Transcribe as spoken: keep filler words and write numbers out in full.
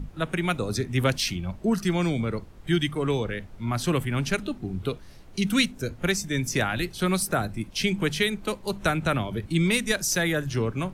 la prima dose di vaccino. Ultimo numero, più di colore, ma solo fino a un certo punto. I tweet presidenziali sono stati cinquecentottantanove, in media sei al giorno,